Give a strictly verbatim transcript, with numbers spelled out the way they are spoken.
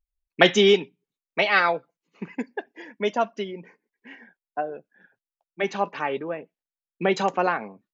ไม่จีน ไม่เอา ไม่ชอบจีน เออ ไม่ชอบไทยด้วย ไม่ชอบฝรั่ง